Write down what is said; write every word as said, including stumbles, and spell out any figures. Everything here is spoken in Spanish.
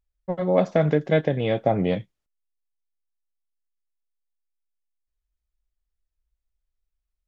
Juego bastante entretenido también.